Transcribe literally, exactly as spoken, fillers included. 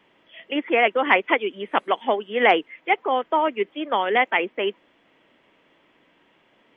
呢次亦都係七月二十六號以嚟一個多月之內呢第四